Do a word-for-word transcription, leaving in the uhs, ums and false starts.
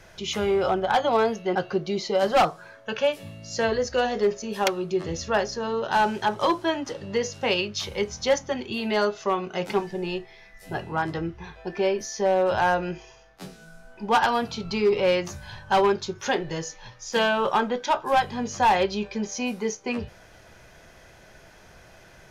to show you on the other ones, then I could do so as well. Okay, so let's go ahead and see how we do this. Right, so um, I've opened this page. It's just an email from a company, like random. Okay, so um, what I want to do is I want to print this. So on the top right hand side you can see this thing